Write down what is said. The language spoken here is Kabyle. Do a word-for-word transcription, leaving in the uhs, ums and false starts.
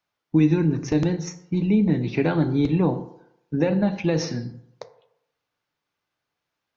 Wid ur nettamen s tilin n kra n Yillu, d arnaflasen.